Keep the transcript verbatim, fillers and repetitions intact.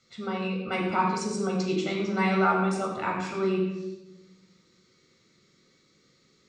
to my my practices and my teachings, and I allowed myself to actually